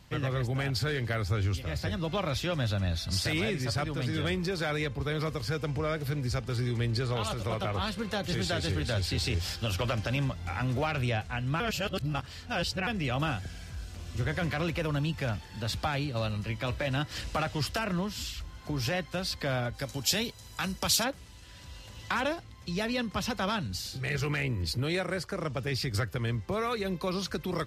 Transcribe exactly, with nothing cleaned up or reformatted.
Una cosa que comença i encara s'ha d'ajustar. I aquest any amb doble ració, a més a més. Sí, sembla, eh? dissabtes i diumenges. Ara ja portem la tercera temporada que fem dissabtes i diumenges a les ah, tres de la tarda. Ah, és veritat, és sí, veritat, sí, és veritat. Sí, sí, sí, sí. Doncs escolta'm, tenim En Guàrdia, en marxa, estarem dir, home, jo crec que encara li queda una mica d'espai a l'Enric Alpena per acostar-nos cosetes que, que potser han passat ara i ja havien passat abans. Més o menys. No hi ha res que repeteixi exactament, però hi ha coses que tu recordes